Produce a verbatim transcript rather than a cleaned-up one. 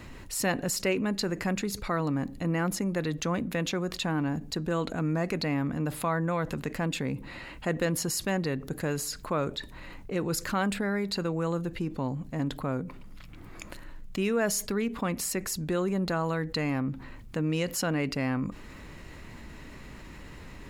sent a statement to the country's parliament announcing that a joint venture with China to build a megadam in the far north of the country had been suspended because, quote, it was contrary to the will of the people, end quote. The U S three point six billion dollars dam, the Myitsone Dam,